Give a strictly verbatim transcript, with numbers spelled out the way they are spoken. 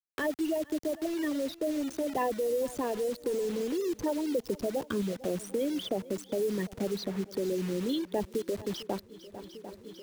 از دیگر کتاب‌های نوشته امسال درباره سردار سلیمانی می‌توان به کتاب عمو قاسم، شاخص‌های مکتب شهید سلیمانی، رفیق خوشبخت